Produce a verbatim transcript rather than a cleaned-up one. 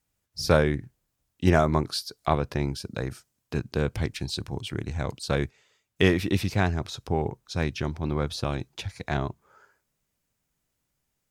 So, you know, amongst other things that they've, the, the Patreon support's really helped. So if if you can help support, say, jump on the website, check it out.